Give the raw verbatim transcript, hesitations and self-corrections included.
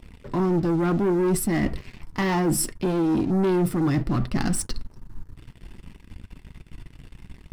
on the Rebel Reset as a name for my podcast.